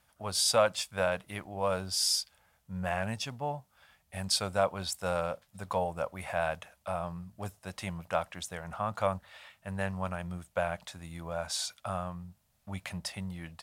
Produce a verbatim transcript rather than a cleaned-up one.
was such that it was manageable. And so that was the, the goal that we had um, with the team of doctors there in Hong Kong. And then when I moved back to the U S, um, we continued